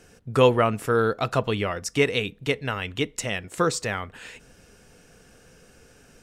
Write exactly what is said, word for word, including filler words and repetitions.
go run for a couple yards, get eight, get nine, get ten, first down.